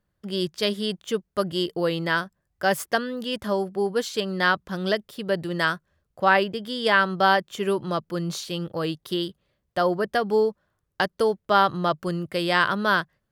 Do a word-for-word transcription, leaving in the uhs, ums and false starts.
ꯒꯤ ꯆꯍꯤ ꯆꯨꯞꯄꯒꯤ ꯑꯣꯏꯅ ꯀꯁꯇꯝꯒꯤ ꯊꯧꯄꯨꯕꯁꯤꯡꯅ ꯐꯪꯂꯛꯈꯤꯕꯗꯨꯅ ꯈ꯭ꯋꯥꯏꯗꯒꯤ ꯌꯥꯝꯕ ꯆꯨꯔꯨꯞ ꯃꯄꯨꯟꯁꯤꯡ ꯑꯣꯏꯈꯤ, ꯇꯧꯕꯇꯕꯨ ꯑꯇꯣꯞꯄ ꯃꯄꯨꯟ ꯀꯌꯥ ꯑꯃ